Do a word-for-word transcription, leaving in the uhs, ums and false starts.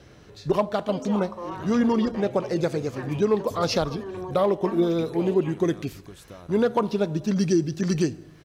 du xam kàttam fu mu ne yooyu noonu yëpp nekkoon ay jafe-jafe ñu jëloon ko en charge dans le au niveau du collectif ñu nekkoon ci nag di ci liggéey di ci liggéey